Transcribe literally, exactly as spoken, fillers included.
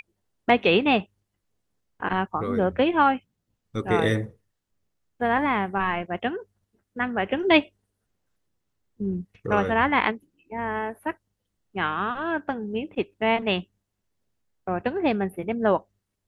Ba chỉ nè. À, khoảng nửa Rồi, ký thôi. ok Rồi, em. sau đó là vài quả trứng, năm quả trứng đi. Ừ. Rồi sau Rồi, đó là anh à, cắt nhỏ từng miếng thịt ra nè. Rồi trứng thì mình sẽ đem luộc.